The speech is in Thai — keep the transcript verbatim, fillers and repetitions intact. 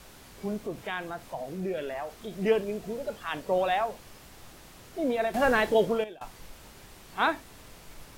คุณฝึกการมาสองเดือนแล้วอีกเดือนนึงคุณก็จะผ่านโปรแล้วไม่มีอะไรพัฒนาตัวคุณเลยเหรอฮะ